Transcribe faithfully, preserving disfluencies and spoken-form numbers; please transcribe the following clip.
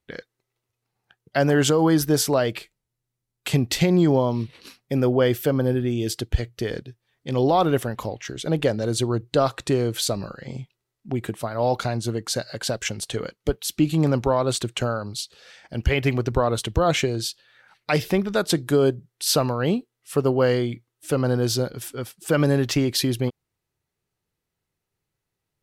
it. And there's always this like continuum in the way femininity is depicted in a lot of different cultures. And again, that is a reductive summary. We could find all kinds of ex- exceptions to it. But speaking in the broadest of terms and painting with the broadest of brushes, I think that that's a good summary for the way feminism, f- femininity, excuse me,